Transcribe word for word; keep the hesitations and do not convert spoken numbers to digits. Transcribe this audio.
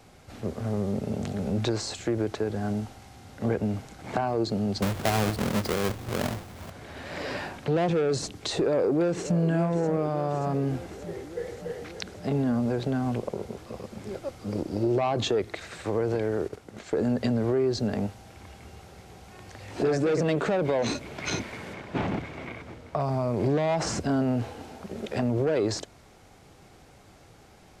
um, distributed and written thousands and thousands of uh, letters to, uh, with no, um, you know, there's no logic for their, for in, in the reasoning. There's, there's an incredible uh, loss and, and waste